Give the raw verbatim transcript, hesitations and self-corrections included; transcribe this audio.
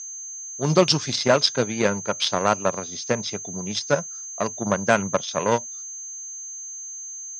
Un dels oficials que havia encapçalat la resistència comunista, el comandant Barceló,